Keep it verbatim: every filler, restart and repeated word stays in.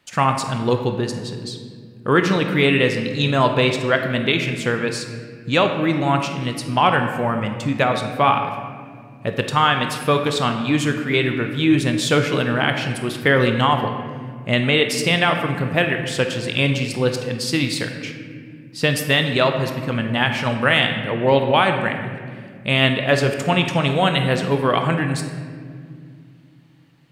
restaurants and local businesses. Originally created as an email-based recommendation service, Yelp relaunched in its modern form in two thousand five. At the time, its focus on user-created reviews and social interactions was fairly novel, and made it stand out from competitors such as Angie's List and CitySearch. Since then, Yelp has become a national brand, a worldwide brand, and as of twenty twenty-one, it has over one hundred